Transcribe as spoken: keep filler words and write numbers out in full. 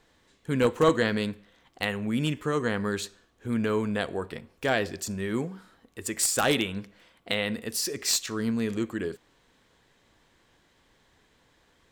who know programming, and we need programmers who know networking. Guys, it's new, it's exciting, and it's extremely lucrative.